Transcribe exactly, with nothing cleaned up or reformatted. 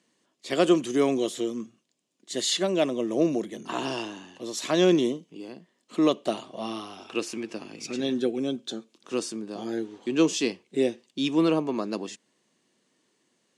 제가 좀 두려운 것은 진짜 시간 가는 걸 너무 모르겠네요. 아, 벌써 사 년이 예. 흘렀다. 와, 그렇습니다. 사 년 이제 오 년 차. 그렇습니다. 아이고. 윤정수 씨, 예. 이분을 한번 만나보십시오.